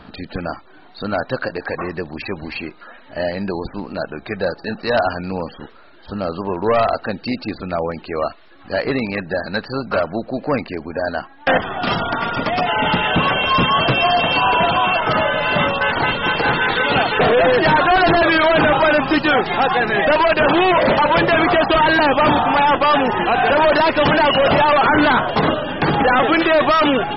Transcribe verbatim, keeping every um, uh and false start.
tituna suna ta kaɗe-kaɗe da bushe-bushe a yayin da wasu na ɗauke da tsintsiya a hannuwansu suna zuba ruwa akan titi suna wankewa. Ga irin yadda na tarar da bukukuwan ke gudana. Ya dole ne mu yi wannan farin cikin saboda mu abin da muke so Allah ya bamu kuma ya bamu, saboda haka muna godiya wa Allah da abin da ya bamu.